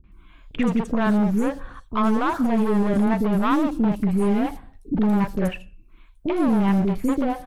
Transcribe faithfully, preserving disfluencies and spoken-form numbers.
Çocuklarınızı Allah ve yollarına devam etmek üzere donatır. En önemlisi de